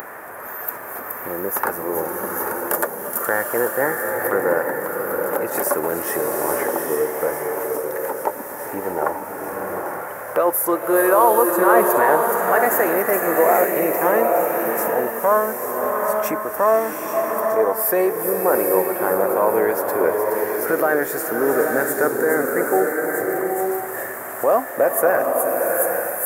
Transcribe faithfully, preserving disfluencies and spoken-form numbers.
And this has a little crack in it there for the, it's just the windshield washer fluid, but even though belts look good, it all looks nice, man. Like I say, anything can go out at any time. It's an old car, it's a cheaper car, it'll save you money over time, that's all there is to it. This hood liner's just a little bit messed up there and crinkled. Well, that's that.